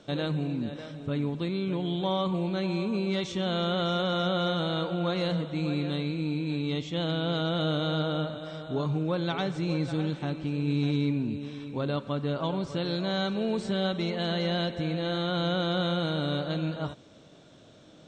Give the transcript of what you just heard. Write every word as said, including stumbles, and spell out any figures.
لهم فيضل الله من يشاء ويهدي من يشاء وهو العزيز الحكيم ولقد أرسلنا موسى بآياتنا أن أخ